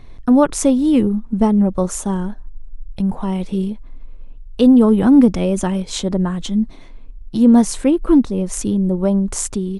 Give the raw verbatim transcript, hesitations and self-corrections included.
"And what say you, venerable sir?" inquired he. "In your younger days, I should imagine, you must frequently have seen the winged steed